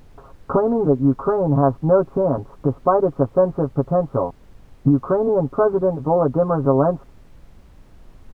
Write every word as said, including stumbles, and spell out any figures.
claiming that Ukraine has no chance despite its offensive potential. Ukrainian President Volodymyr Zelensky